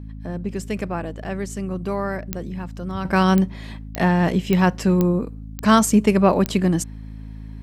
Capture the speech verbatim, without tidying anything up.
Uh, because think about it, every single door that you have to knock on, uh, if you had to constantly think about what you're gonna